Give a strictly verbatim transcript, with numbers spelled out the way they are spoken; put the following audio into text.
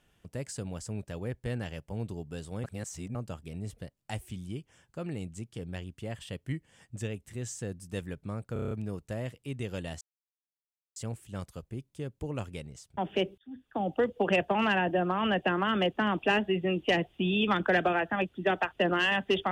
Au contexte, Moisson Outaouais peine à répondre aux besoins d'organismes affiliés, comme l'indique Marie-Pierre Chaput, directrice du développement communautaire et des relations philanthropiques pour l'organisme. On fait tout ce qu'on peut pour répondre à la demande, notamment en mettant en place des initiatives, en collaboration avec plusieurs partenaires. Tu sais, je pense